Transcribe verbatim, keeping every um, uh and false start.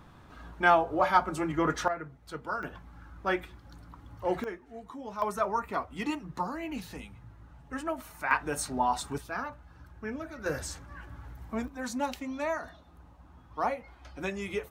Now, what happens when you go to try to, to burn it? Like, okay, well, cool, how was that workout? You didn't burn anything. There's no fat that's lost with that. I mean, look at this. I mean, there's nothing there, right? And then you get